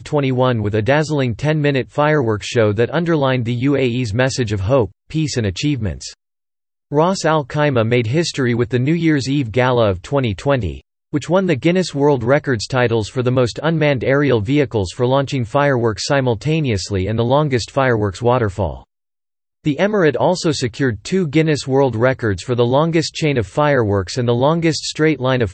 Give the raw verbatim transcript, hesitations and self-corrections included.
twenty-one with a dazzling ten-minute fireworks show that underlined the U A E's message of hope, peace and achievements. Ras Al Khaimah made history with the New Year's Eve Gala of twenty twenty, which won the Guinness World Records titles for the most unmanned aerial vehicles for launching fireworks simultaneously and the longest fireworks waterfall. The Emirate also secured two Guinness World Records for the longest chain of fireworks and the longest straight line of